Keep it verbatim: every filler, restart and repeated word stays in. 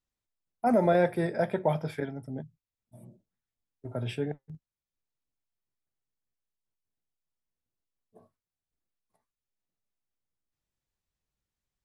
Ah, não, mas é que é, que é quarta-feira, né, também. O cara chega.